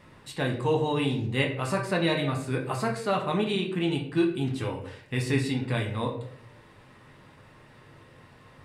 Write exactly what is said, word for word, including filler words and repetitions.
歯科医広報委員で浅草にあります浅草ファミリークリニック院長、精神科医の